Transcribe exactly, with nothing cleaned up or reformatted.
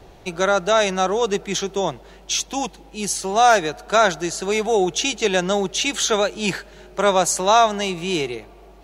И города, и народы, пишет он, чтут и славят каждый своего учителя, научившего их православной вере.